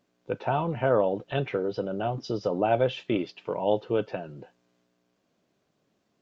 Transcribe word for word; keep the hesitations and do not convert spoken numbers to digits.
The town herald enters and announces a lavish feast for all to attend.